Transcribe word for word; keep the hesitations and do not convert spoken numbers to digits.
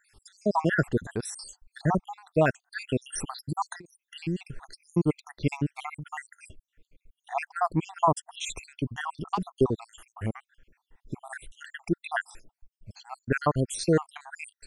After this, happened that it was not king who was the king of Galilee. And God made off to build other buildings for him. He was to death, and thou hast served me.